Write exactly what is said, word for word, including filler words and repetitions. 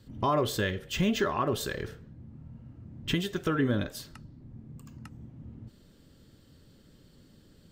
Autosave. Change your autosave. Change it to thirty minutes.